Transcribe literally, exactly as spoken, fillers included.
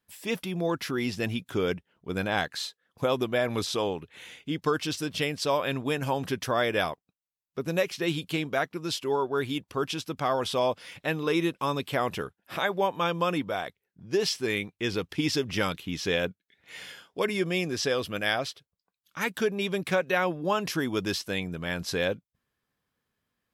fifty more trees than he could with an axe. Well, the man was sold. He purchased the chainsaw and went home to try it out. But the next day he came back to the store where he'd purchased the power saw and laid it on the counter. "I want my money back. This thing is a piece of junk," he said. "What do you mean?" the salesman asked. "I couldn't even cut down one tree with this thing," the man said.